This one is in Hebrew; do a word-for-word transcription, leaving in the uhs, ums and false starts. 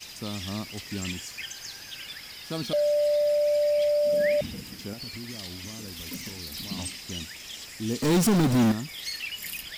האוקיינוס. שם שם... שאלת הטריוויה האהובה עליי בהיסטוריה. וואו, כן. לאיזו מדינה